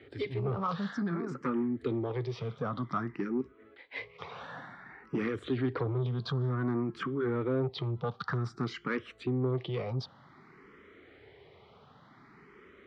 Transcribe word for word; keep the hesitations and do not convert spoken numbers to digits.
Ich bin aber auch nicht zu nervös. Dann, dann mache ich das heute auch total gern. Ja, herzlich willkommen, liebe Zuhörerinnen und Zuhörer, zum Podcast Das Sprechzimmer G eins.